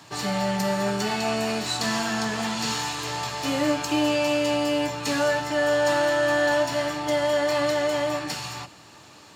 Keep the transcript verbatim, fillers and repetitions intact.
generation. You keep your covenant.